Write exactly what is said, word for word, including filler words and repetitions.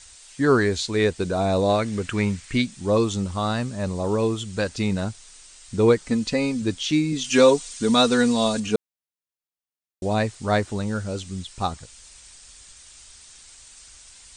furiously at the dialogue between Pete Rosenheim and La Rose Bettina, though it contained the cheese joke, the mother-in-law joke, wife rifling her husband's pocket.